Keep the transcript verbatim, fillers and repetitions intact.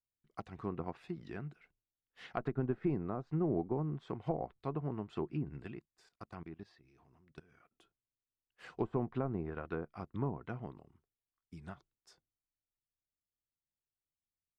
att han kunde ha fiender. Att det kunde finnas någon som hatade honom så innerligt att han ville se honom död. Och som planerade att mörda honom i natt.